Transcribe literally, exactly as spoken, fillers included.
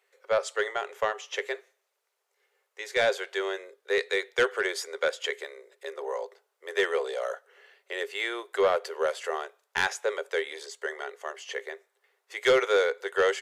about Spring Mountain Farms chicken. These guys are doing, they, they, they're producing the best chicken in the world. I mean, they really are. And if you go out to a restaurant, ask them if they're using Spring Mountain Farms chicken. If you go to the, the grocery